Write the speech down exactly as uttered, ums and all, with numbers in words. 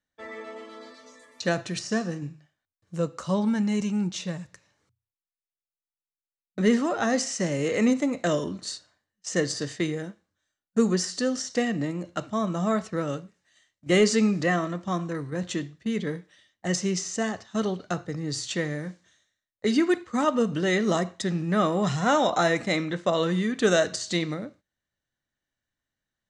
Chapter seven. The Culminating Check. "Before I say anything else," said Sophia, who was still standing upon the hearthrug, gazing down upon the wretched Peter as he sat huddled up in his chair, "you would probably like to know how I came to follow you to that steamer."